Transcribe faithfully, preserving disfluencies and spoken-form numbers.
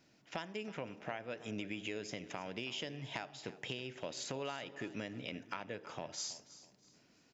Funding from private individuals and foundations helps to pay for solar equipment and other costs.